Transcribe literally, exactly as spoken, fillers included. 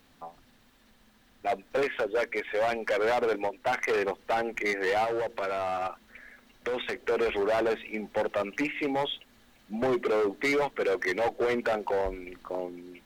la empresa ya que se va a encargar del montaje de los tanques de agua para dos sectores rurales importantísimos, muy productivos, pero que no cuentan con, con